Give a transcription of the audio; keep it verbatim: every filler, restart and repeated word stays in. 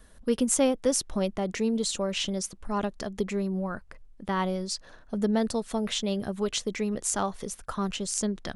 We can say at this point that dream distortion is the product of the dream work, that is, of the mental functioning of which the dream itself is the conscious symptom.